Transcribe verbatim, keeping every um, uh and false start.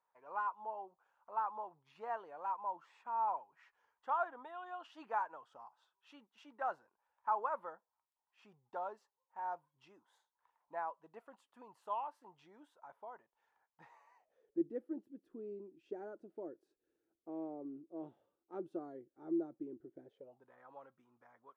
Like a lot more, a lot more jelly, a lot more sauce. Charli D'Amelio, she got no sauce. She she doesn't. However, she does have juice. Now, the difference between sauce and juice, I farted. The difference between, shout out to farts. Um, oh, I'm sorry. I'm not being professional today. I'm on a beanbag. What